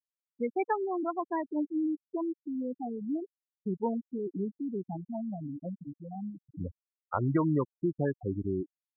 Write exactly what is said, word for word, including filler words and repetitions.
세정용도 허가된 시험시의 사용은 개봉 후 일주일 이상 사용하는 건 불가합니다. 안경 역시 잘 관리를